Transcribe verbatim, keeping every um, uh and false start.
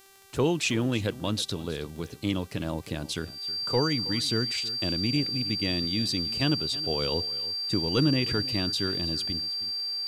Told she only had months to live with anal canal cancer, Corey researched and immediately began using cannabis oil to eliminate her cancer and has been